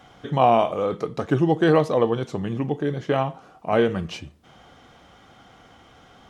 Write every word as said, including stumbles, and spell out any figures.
Má t- taky hluboký hlas, ale o něco méně hluboký než já a je menší.